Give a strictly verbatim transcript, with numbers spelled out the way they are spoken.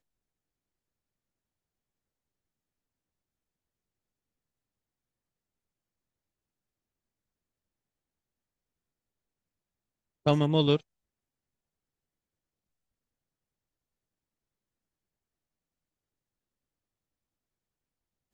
Tamam, olur.